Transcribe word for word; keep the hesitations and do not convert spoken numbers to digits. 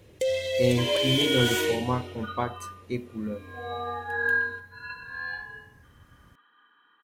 est imprimé dans le format compact et couleur.